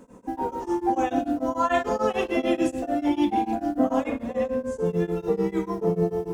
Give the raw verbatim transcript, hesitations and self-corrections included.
When twilight is fading, I pensively